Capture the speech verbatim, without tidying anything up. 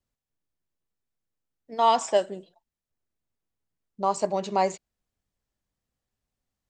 Nossa, nossa, é bom demais.